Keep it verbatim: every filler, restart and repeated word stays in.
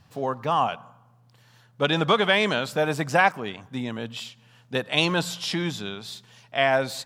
for God. But in the book of Amos, that is exactly the image that Amos chooses as